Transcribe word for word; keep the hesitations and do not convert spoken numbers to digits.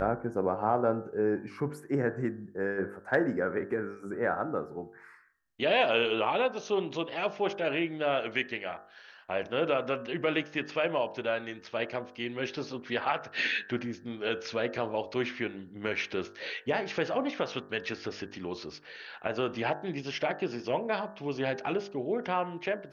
stark ist, aber Haaland äh, schubst eher den äh, Verteidiger weg. Also es ist eher andersrum. Ja, ja, äh, Haaland ist so ein, so ein ehrfurchterregender Wikinger. Halt, ne? Da, da überlegst dir zweimal, ob du da in den Zweikampf gehen möchtest und wie hart du diesen äh, Zweikampf auch durchführen möchtest. Ja, ich weiß auch nicht, was mit Manchester City los ist. Also, die hatten diese starke Saison gehabt, wo sie halt alles geholt haben, Champions